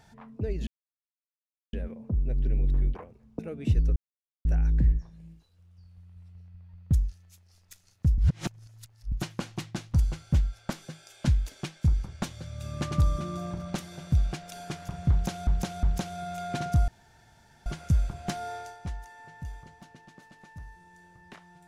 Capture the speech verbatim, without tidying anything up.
No i drzewo, na którym utkwił dron. Robi się to tak.